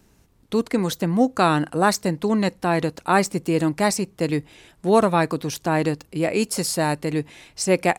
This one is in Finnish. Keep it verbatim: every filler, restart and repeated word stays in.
Tutkimusten mukaan lasten tunnetaidot, aistitiedon käsittely, vuorovaikutustaidot ja itsesäätely sekä